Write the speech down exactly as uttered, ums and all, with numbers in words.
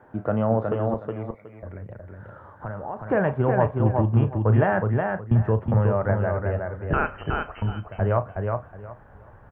Ítani ahhoz, hogy ahhoz, hogy az legyen. Hanem azt kell neki rohadtul tudni, hogy lehet, hogy lehet, nincs otthon olyan reverber. Gitárja,